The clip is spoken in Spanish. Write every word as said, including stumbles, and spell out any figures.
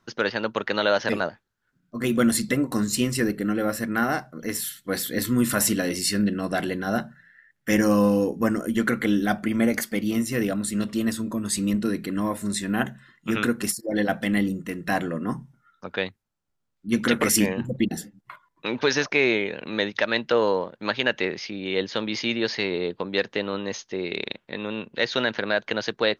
despreciando porque no le va a hacer Ok, nada. ok, bueno, si tengo conciencia de que no le va a hacer nada, es, pues, es muy fácil la decisión de no darle nada. Pero bueno, yo creo que la primera experiencia, digamos, si no tienes un conocimiento de que no va a funcionar, yo Ujú, creo que sí vale la pena el intentarlo, ¿no? ok. Yo Sí, creo que sí. ¿Tú porque qué opinas? mm, pues es que medicamento, imagínate, si el zombicidio se convierte en un este, en un, es una enfermedad que no se puede